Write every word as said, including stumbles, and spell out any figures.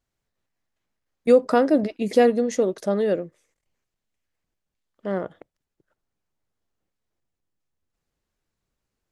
Yok kanka, Gü- İlker Gümüşoluk tanıyorum. Ha.